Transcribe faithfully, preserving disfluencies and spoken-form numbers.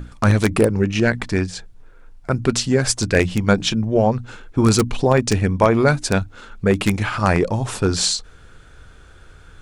I have again rejected. And but yesterday he mentioned one who has applied to him by letter, making high offers.